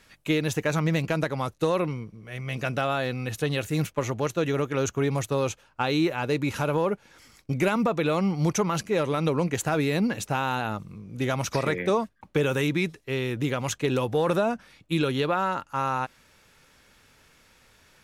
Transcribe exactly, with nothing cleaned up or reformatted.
que en este caso a mí me encanta como actor, me, me encantaba en Stranger Things, por supuesto, yo creo que lo descubrimos todos ahí, a David Harbour. Gran papelón, mucho más que Orlando Bloom, que está bien, está, digamos, correcto, sí. Pero David, eh, digamos que lo borda y lo lleva a...